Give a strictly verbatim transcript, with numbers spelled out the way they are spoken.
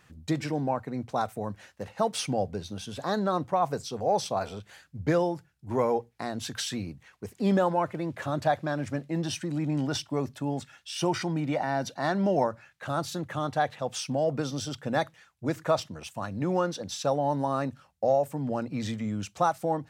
digital marketing platform that helps small businesses and nonprofits of all sizes build, grow, and succeed. With email marketing, contact management, industry-leading list growth tools, social media ads, and more, Constant Contact helps small businesses connect with customers, find new ones, and sell online, all from one easy-to-use platform